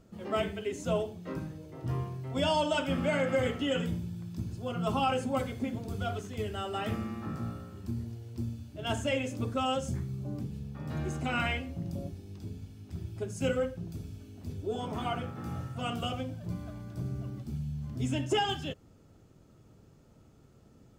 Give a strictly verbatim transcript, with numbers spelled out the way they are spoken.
and rightfully so. We all love him very, very dearly. He's one of the hardest working people we've ever seen in our life. And I say this because he's kind, considerate, warm-hearted, fun-loving. He's intelligent.